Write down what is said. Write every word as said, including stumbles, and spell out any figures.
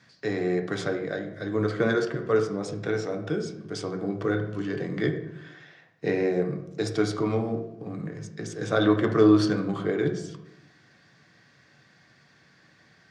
Eh, pues hay, hay algunos géneros que me parecen más interesantes, empezando como por el bullerengue. Eh, esto es como un- es, es- es algo que producen mujeres.